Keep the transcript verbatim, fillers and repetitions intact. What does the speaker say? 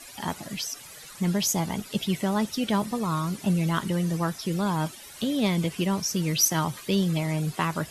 others. Number seven, if you feel like you don't belong and you're not doing the work you love, and if you don't see yourself being there in five or